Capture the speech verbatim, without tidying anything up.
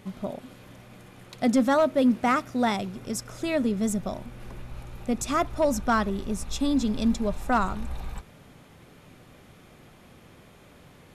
pole. A developing back leg is clearly visible. The tadpole's body is changing into a frog.